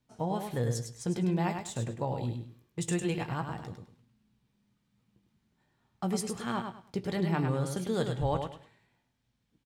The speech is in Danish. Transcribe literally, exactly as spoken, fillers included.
overfladisk som det mærketøj, du går i, hvis du ikke lægger arbejdet. Og hvis du har det på den her måde, så lyder det hårdt.